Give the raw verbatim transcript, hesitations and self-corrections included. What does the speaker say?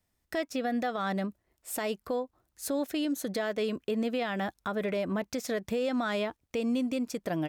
ക ചിവന്ത വാനം, സൈക്കോ, സൂഫിയും സുജാതയും എന്നിവയാണ് അവരുടെ മറ്റ് ശ്രദ്ധേയമായ തെന്നിന്ത്യൻ ചിത്രങ്ങൾ.